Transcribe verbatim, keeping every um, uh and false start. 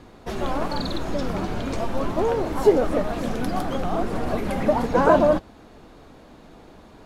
すいません。